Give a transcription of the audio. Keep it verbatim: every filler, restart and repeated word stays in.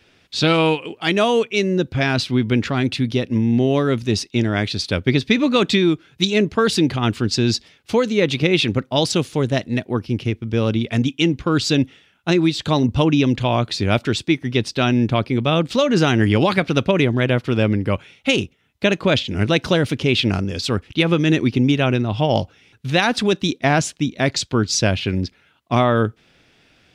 So I know in the past we've been trying to get more of this interaction stuff because people go to the in-person conferences for the education, but also for that networking capability and the in-person. I think we used to call them podium talks. You know, after a speaker gets done talking about Flow Designer, you walk up to the podium right after them and go, hey, got a question. I'd like clarification on this. Or do you have a minute? We can meet out in the hall. That's what the Ask the Expert sessions are